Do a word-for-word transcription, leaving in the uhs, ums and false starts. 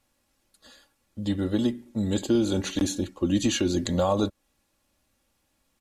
Die bewilligten Mittel sind schließlich politische Signale.